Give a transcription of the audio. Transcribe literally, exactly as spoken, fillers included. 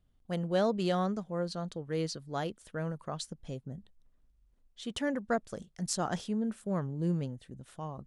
when well beyond the horizontal rays of light thrown across the pavement. She turned abruptly and saw a human form looming through the fog.